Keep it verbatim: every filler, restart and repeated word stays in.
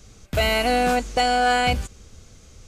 Better with the lights.